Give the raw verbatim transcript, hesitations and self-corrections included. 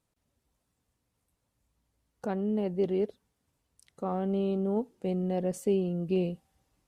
கண்ணெதிரிற் காணேனோ பெண்ணரசை யிங்கே?